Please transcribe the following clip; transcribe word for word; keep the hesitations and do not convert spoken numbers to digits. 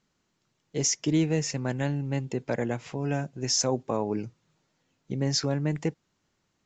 Escribe semanalmente para la Folha de São Paulo y mensualmente